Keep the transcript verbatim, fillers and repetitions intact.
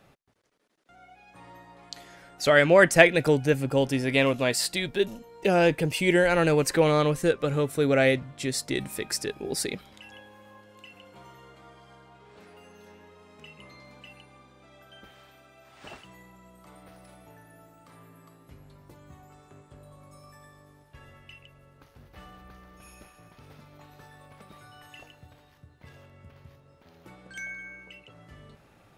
Sorry, more technical difficulties again with my stupid uh, computer. I don't know what's going on with it, but hopefully what I just did fixed it. We'll see.